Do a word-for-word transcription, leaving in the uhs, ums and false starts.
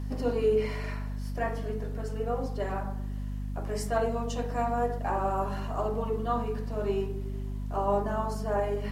ktorí stratili trpezlivosť a, a prestali ho očakávať, a, ale boli mnohí, ktorí a, naozaj